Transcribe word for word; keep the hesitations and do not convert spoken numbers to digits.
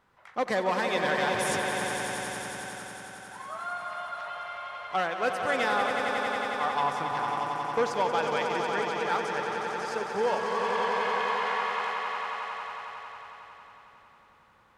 Okay, well, hang in there, guys. All right, let's bring out our awesome panel. First of all, by the way, it is great to be out today. This is so cool.